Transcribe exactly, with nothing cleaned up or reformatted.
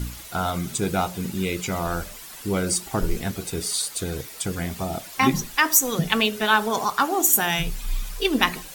um, to adopt an E H R was part of the impetus to, to ramp up. Absolutely. I mean, but I will I will say, even back